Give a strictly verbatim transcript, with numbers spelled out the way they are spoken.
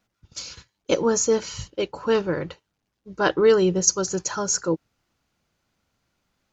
It was as if it quivered, but really this was the telescope.